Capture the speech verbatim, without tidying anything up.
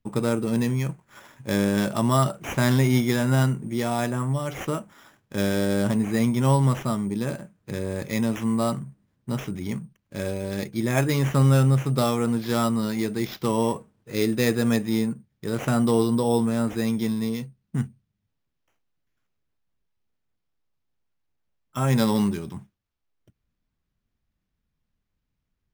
O kadar da önemi yok. Ee, ama seninle ilgilenen bir ailen varsa e, hani zengin olmasan bile e, en azından nasıl diyeyim e, ileride insanlara nasıl davranacağını ya da işte o elde edemediğin ya da sen doğduğunda olmayan zenginliği. Hı, aynen onu diyordum.